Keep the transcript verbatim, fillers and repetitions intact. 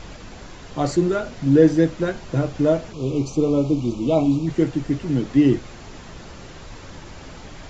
Aslında lezzetler, tatlar, ekstralarda gizli. Yani İzmir köfte kötü mü? Değil.